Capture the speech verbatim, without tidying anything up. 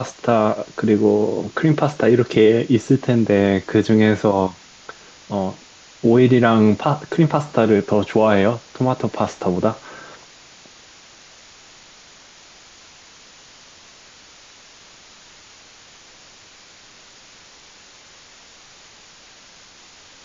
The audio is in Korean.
파스타 그리고 크림 파스타 이렇게 있을 텐데 그 중에서 어, 오일이랑 파, 크림 파스타를 더 좋아해요? 토마토 파스타보다?